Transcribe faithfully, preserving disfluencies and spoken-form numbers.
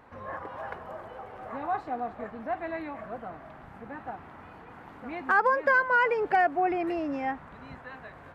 Yavaş yavaş gördün de böyle yok da. Ребята, а вон там маленькая более-менее.